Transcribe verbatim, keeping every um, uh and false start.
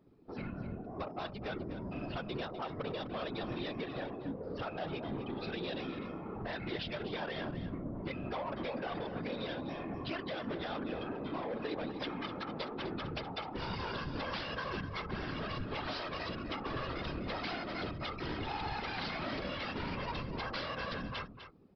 ਪਰ ਅੱਜ ਕੱਲ੍ਹ ਸਾਡੀਆਂ ਆਪਣੀਆਂ ਪਾਲੀਆਂ ਹੋਈਆਂ ਗਲੀਆਂ ਸਾਡਾ ਹੀ ਜੂਸ ਰਹੀਆਂ ਨੇ। ਮੈਂ ਪੇਸ਼ ਕਰ ਜਾ ਰਿਹਾ ਕਿ ਕੌਣ ਕਹਿੰਦਾ ਮੁੱਕ ਗਈਆਂ ਖਿਰਜਾ ਪੰਜਾਬ ਚ ਆਉਣ ਦੇ ਬਾਈ।